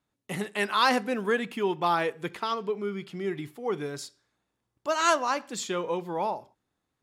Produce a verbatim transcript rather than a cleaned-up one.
And, and I have been ridiculed by the comic book movie community for this, but I like the show overall.